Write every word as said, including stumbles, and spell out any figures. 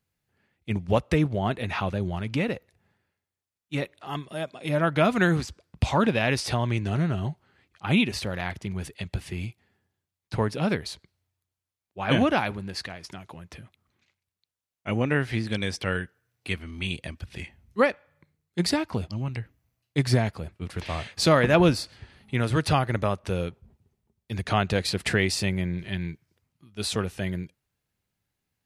in what they want and how they want to get it. Yet, um, yet our governor, who's part of that, is telling me, no, no, no, I need to start acting with empathy towards others. Why yeah. would I when this guy's not going to? I wonder if he's going to start giving me empathy. Right. Exactly. I wonder. Exactly. Food for thought. Sorry, that was, you know, as we're talking about the, in the context of tracing and, and this sort of thing, and